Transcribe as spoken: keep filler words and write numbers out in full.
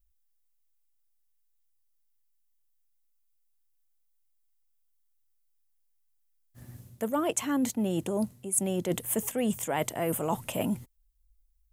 The right-hand needle is needed for three-thread overlocking.